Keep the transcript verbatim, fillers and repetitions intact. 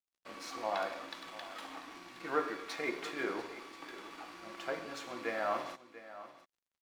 Slide. You can rip your tape too. And tighten this one down.